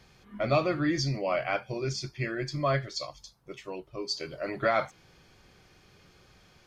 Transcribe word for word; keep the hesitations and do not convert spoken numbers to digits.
Another reason why Apple is superior to Microsoft, the troll posted and grabbed.